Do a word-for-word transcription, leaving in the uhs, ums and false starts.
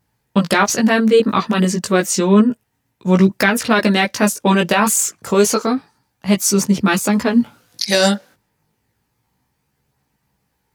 Und gab es in deinem Leben auch mal eine Situation, wo du ganz klar gemerkt hast, ohne das Größere hättest du es nicht meistern können? Ja.